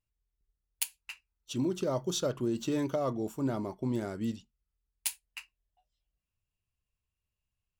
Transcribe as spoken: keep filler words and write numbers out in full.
Kimu kyakusatu ekyenkaaga ofuna amakumi abiri.